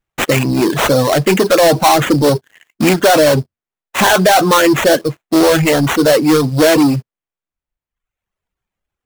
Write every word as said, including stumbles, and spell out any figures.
staying you. So I think if at all possible, you've got to have that mindset beforehand so that you're ready